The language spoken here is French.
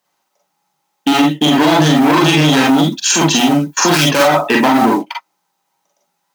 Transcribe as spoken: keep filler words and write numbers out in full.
Il y vendit Modigliani, Soutine, Fujita et Bando.